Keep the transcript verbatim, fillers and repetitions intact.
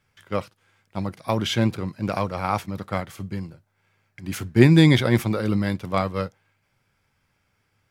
kracht, namelijk het oude centrum en de oude haven met elkaar te verbinden. En die verbinding is een van de elementen waar we